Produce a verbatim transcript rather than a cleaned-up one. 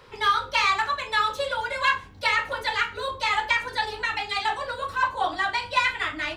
น้องแกแล้วก็เป็นน้องที่รู้ด้วยว่าแกควรจะรักลูกแกแล้วแกควรจะเลี้ยงมาเป็นไงเราก็รู้ว่าครอบครัวของเราแม่งแย่ขนาดไหน